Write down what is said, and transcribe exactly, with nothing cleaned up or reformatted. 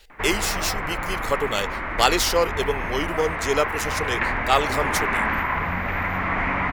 এই শিশু বিক্রির ঘটনায় বালেশ্বর এবং ময়ূরভঞ্জ জেলা প্রশাসনের কালঘাম ছোটে।